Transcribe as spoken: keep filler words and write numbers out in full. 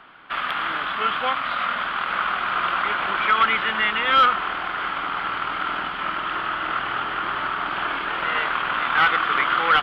Loose ones. Beautiful shinies in there now. Yeah, the nuggets will be caught up.